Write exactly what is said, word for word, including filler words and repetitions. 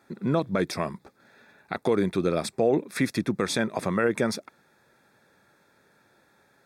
not by Trump. According to the last poll, fifty-two percent of Americans